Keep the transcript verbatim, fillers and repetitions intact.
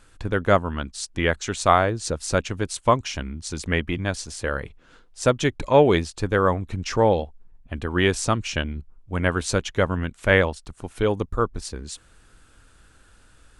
to their governments the exercise of such of its functions as may be necessary, subject always to their own control, and to reassumption whenever such government fails to fulfill the purposes